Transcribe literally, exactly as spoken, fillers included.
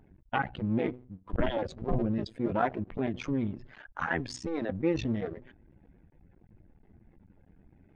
I can make grass grow in this field. I can plant trees. I'm seeing a visionary.